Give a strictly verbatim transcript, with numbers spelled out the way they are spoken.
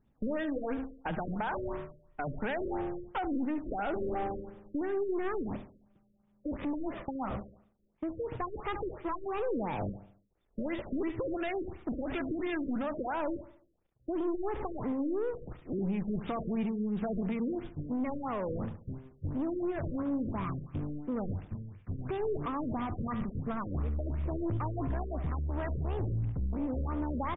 nguyên nhân ở trong bát ở phía ông đi chợ nguyên nhân it's my fault this is some type of trouble anyway we we told him what you do you not right well you know what well he could stop reading encyclopedias no you will read that look saying all that on the flower is saying all the girls have to wear pink do you want to know that